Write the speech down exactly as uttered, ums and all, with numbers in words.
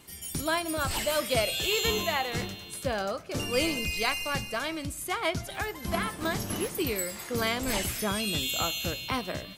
Line them up, they'll get even better. So, completing Jackpot Diamond sets are that much easier. Glamorous diamonds are forever.